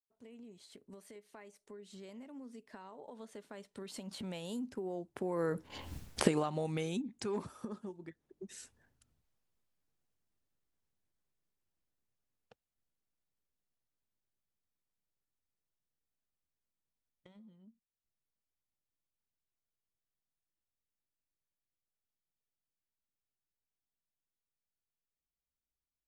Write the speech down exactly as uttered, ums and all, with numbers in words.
Playlist, você faz por gênero musical ou você faz por sentimento ou por, sei lá, momento? Lugar. Uhum.